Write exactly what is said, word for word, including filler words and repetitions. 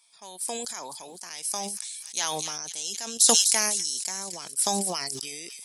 號風球好大風，油麻地甘肅街而家橫風橫雨。